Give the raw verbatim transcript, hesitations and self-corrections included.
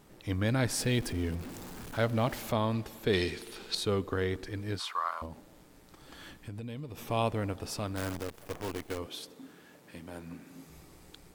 Amen, I say to you, I have not found faith so great in Israel. In the name of the Father, and of the Son, and of the Holy Ghost. Amen.